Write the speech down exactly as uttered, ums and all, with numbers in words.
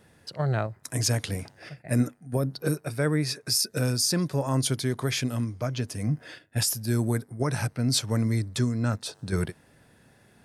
or no? Exactly. Okay. And what a, a very uh, simple answer to your question on budgeting has to do with what happens when we do not do it.